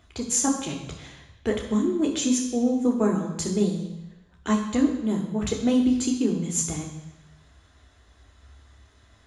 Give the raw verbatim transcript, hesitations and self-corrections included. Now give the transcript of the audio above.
subject, but one which is all the world to me. I don't know what it may be to you, Miss Day."